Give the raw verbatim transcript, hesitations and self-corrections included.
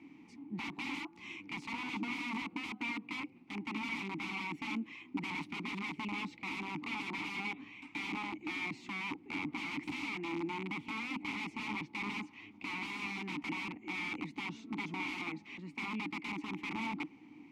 de acuerdo, que son los medios de apoyo, pero que han tenido la intervención de los propios vecinos que han colaborado en eh, su eh, proyección, en, en decidir cuáles eran los temas que van a tener eh, estos dos valores. Esta biblioteca en San Fernando